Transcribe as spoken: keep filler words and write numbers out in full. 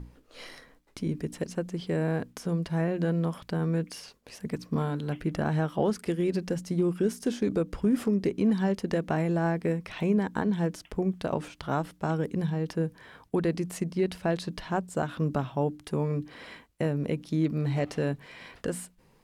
Die B Z hat sich ja zum Teil dann noch damit, ich sage jetzt mal lapidar, herausgeredet, dass die juristische Überprüfung der Inhalte der Beilage keine Anhaltspunkte auf strafbare Inhalte oder dezidiert falsche Tatsachenbehauptungen ähm, ergeben hätte. Das